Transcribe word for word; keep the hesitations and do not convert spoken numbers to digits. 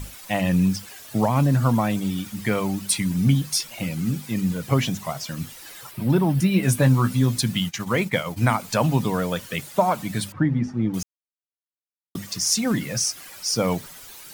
and Ron and Hermione go to meet him in the potions classroom. Little D is then revealed to be Draco, not Dumbledore like they thought, because previously it was to Sirius. So